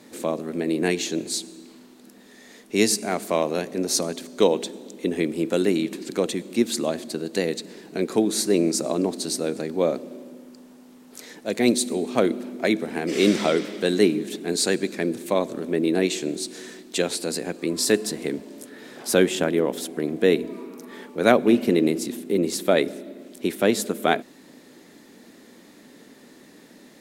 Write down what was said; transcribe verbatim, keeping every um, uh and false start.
Father of many nations. He is our Father in the sight of God, in whom he believed, the God who gives life to the dead and calls things that are not as though they were. Against all hope, Abraham in hope believed, and so became the father of many nations, just as it had been said to him, so shall your offspring be. Without weakening in his faith, he faced the fact